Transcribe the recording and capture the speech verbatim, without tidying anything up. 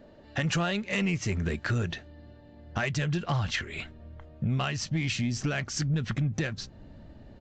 and trying anything they could. I attempted archery. My species lacks significant depth